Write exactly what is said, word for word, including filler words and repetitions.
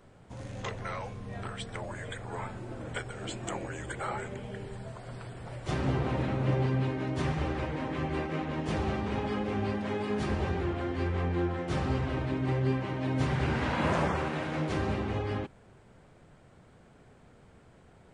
But now, there's nowhere you can run, and there's nowhere you can hide.